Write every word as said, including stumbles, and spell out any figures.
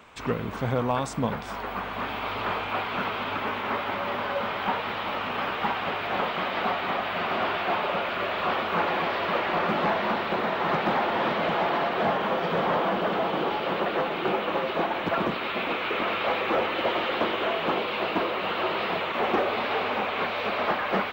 grow for her last month.